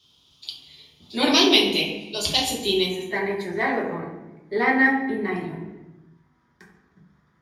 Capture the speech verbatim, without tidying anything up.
Normalmente los calcetines están hechos de algodón, lana y nylon.